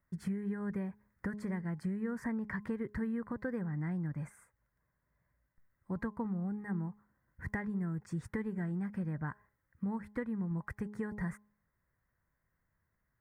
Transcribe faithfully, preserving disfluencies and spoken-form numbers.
重要でどちらが重要さに欠けるということではないのです。男も女も二人のうち一人がいなければもう一人も目的を達成